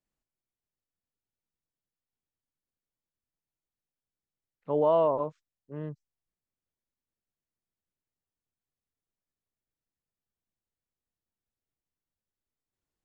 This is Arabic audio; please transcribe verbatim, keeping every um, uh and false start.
هو اه اه مم.